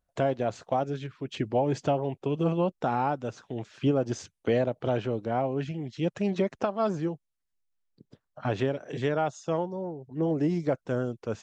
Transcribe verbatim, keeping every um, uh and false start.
Tarde, as quadras de futebol estavam todas lotadas, com fila de espera para jogar. Hoje em dia tem dia que tá vazio. A gera- geração não, não liga tanto